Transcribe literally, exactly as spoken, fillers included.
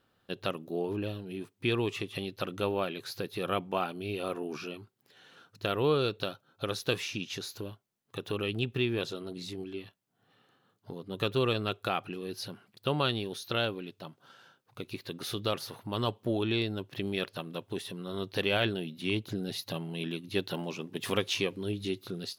торговля. И в первую очередь они торговали, кстати, рабами и оружием. Второе – это ростовщичество, которое не привязано к земле, вот, но которое накапливается. Потом они устраивали там в каких-то государствах монополии, например, там, допустим, на нотариальную деятельность там, или где-то, может быть, врачебную деятельность.